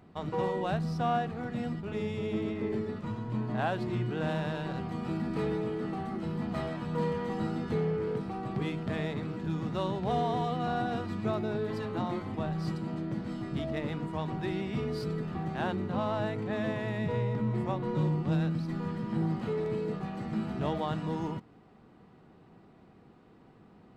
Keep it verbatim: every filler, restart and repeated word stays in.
On the west side heard him plead as he bled. We came to the wall as brothers in our quest. He came from the east and I came from the west. No one moved.